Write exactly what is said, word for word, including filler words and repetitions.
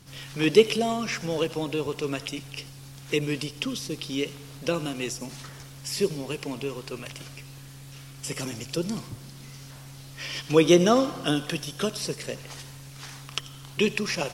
me déclenche mon répondeur automatique et me dit tout ce qui est dans ma maison sur mon répondeur automatique. C'est quand même étonnant. Moyennant un petit code secret, deux touches à